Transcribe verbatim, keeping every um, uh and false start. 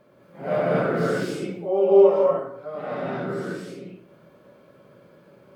Have mercy. O Lord, have mercy.